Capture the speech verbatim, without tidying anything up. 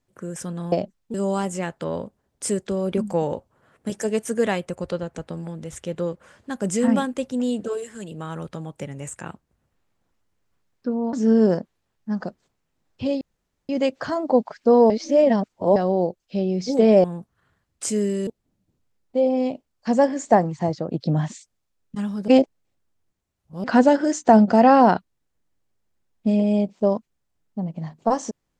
その、中央アジアと中東旅行、まあいっかげつぐらいってことだったと思うんですけど、なんか順はい。番的にどういうふうに回ろうと思ってるんですか？と、まず、なんか、経由で韓国とセーラーを経由して、おうん中、で、カザフスタンに最初行きます。なるほど。で、カザフスタンから、えーっと、なんだっけな、バス。